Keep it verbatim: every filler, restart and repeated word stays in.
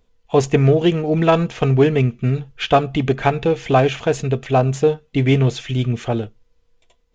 Aus dem moorigen Umland von Wilmington stammt die bekannte fleischfressende Pflanze, die Venusfliegenfalle.